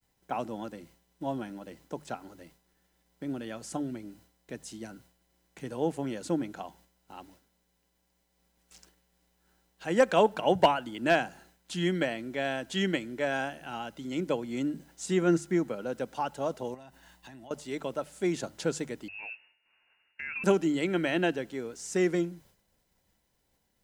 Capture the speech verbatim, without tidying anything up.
教導我哋、安慰我哋、督責我哋，俾我哋有生命嘅指引。祈禱奉耶穌名求，阿門。喺一九九八年呢，著名嘅著名嘅啊電影導演 Steven Spielberg 咧就拍咗一套咧，係我自己覺得非常出色嘅電影。套電影嘅名咧就叫 Saving